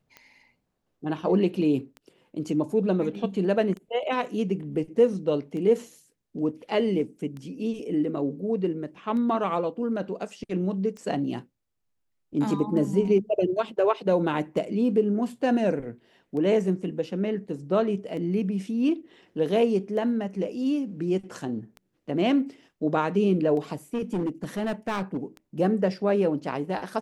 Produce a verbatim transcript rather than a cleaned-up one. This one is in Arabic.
ما انا هقول لك ليه. انت المفروض لما بتحطي اللبن الساقع ايدك بتفضل تلف وتقلب في الدقيق اللي موجود المتحمر على طول، ما توقفش لمدة ثانية. انت بتنزلي اه اللبن واحدة واحدة ومع التقليب المستمر، ولازم في البشاميل تفضلي تقلبي فيه لغاية لما تلاقيه بيتخن. تمام. وبعدين لو حسيتي ان التخانة بتاعته جامدة شوية وانت عايزاه اخف